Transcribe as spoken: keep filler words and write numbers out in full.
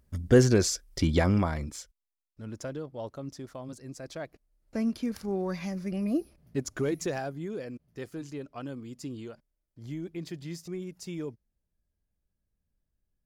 business to young minds. Noluthando, welcome to Farmers Inside Track. Thank you for having me. It's great to have you, and definitely an honor meeting you. You introduced me to your